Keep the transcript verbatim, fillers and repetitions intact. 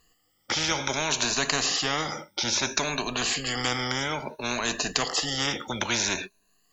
Plusieurs branches des acacias qui s'étendent au-dessus du même mur ont été tortillées ou brisées.